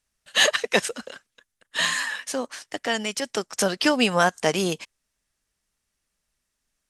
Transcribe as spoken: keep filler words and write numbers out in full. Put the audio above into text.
なんかそう、そう。だからね、ちょっとその興味もあったり、